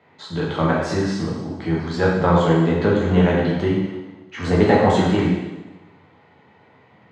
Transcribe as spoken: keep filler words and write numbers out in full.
de traumatisme ou que vous êtes dans un état de vulnérabilité, je vous invite à consulter